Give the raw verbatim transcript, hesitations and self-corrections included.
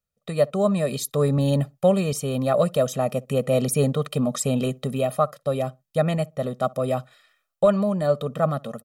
ja tuomioistuimiin, poliisiin ja oikeuslääketieteellisiin tutkimuksiin liittyviä faktoja ja menettelytapoja on muunneltu dramaturgiaan.